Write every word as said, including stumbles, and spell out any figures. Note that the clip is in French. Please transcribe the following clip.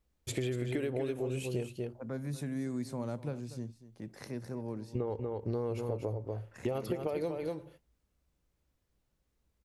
Parce que j'ai vu que les bronzés font du ski. T'as pas vu celui où ils sont à la plage aussi, qui est très très drôle aussi. Non, non, non, je crois pas. Il y a un truc, par exemple,